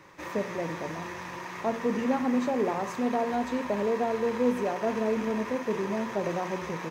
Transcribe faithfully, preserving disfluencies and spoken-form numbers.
फिर ब्लेंड करना। और पुदीना हमेशा लास्ट में डालना चाहिए, पहले डाल दोगे ज़्यादा ग्राइंड होने पर पुदीना कड़वाहट देगा।